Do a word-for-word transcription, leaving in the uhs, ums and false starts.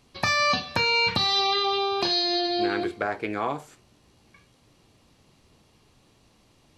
Now I'm just backing off.